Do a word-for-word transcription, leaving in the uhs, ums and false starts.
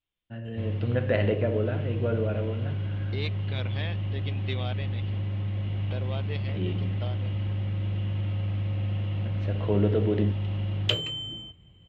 अरे तुमने पहले क्या बोला, एक बार दोबारा बोलना। एक घर है लेकिन दीवारें नहीं, दरवाजे हैं ठीक लेकिन है। ताले नहीं। अच्छा खोलो तो पूरी